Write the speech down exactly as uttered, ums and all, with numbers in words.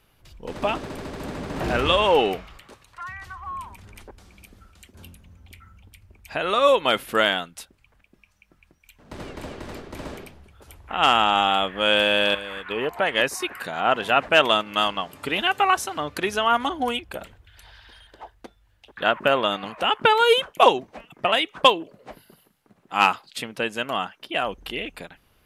Opa! Hello! Hello, my friend! Ah, velho, eu ia pegar esse cara, já apelando. Não, não, Cris não é apelação não, Cris é uma arma ruim, cara. Já apelando. Então apela aí, pô! Apela aí, pô! Ah, o time tá dizendo A. Que A o quê, cara?